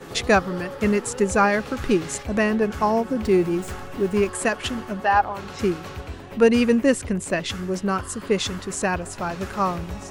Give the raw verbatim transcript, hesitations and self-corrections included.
government, in its desire for peace, abandoned all the duties with the exception of that on tea. But even this concession was not sufficient to satisfy the colonies.